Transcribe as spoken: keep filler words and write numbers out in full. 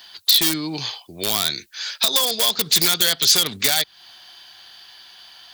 two, one. Hello and welcome to another episode of Guy